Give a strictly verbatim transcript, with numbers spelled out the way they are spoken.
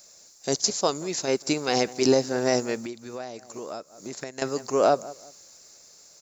Actually, for me, if I think my happy life, I have my baby, why I grow up. If I never grow up,